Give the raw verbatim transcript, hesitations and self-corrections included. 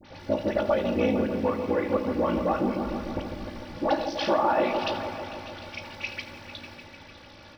Looks like a fighting game wouldn't work where he wasn't one button. Let's try